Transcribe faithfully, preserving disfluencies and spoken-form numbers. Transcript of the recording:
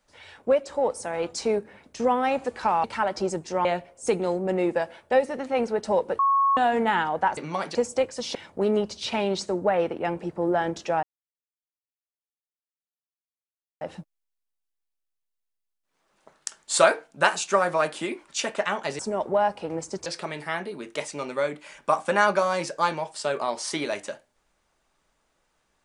We're taught, sorry, to drive the car, localities of drive, signal, manoeuvre. Those are the things we're taught, but know now that statistics are showing we need to change the way that young people learn to drive. So, that's Drive I Q. Check it out as it's not working. The statistics come in handy with getting on the road. But for now, guys, I'm off, so I'll see you later.